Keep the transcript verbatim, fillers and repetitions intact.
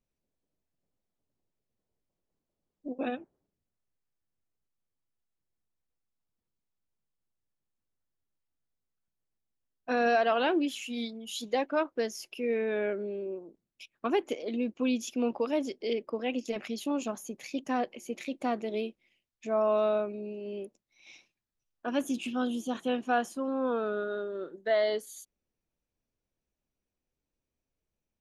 Ouais. Euh, alors là, oui, je suis, je suis d'accord parce que, euh, en fait, le politiquement correct, euh, correct, j'ai l'impression, genre, c'est très, ca- c'est très cadré. Genre, euh, en fait, si tu penses d'une certaine façon, euh, ben,